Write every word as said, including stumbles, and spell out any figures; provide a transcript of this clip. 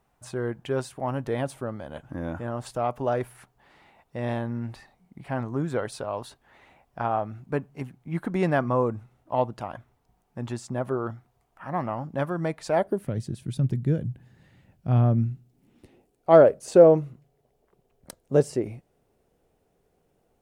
or just want to dance for a minute. Yeah. You know, stop life and you kind of lose ourselves. Um, but if you could be in that mode all the time and just never, I don't know, never make sacrifices for something good. Um, all right, so let's see.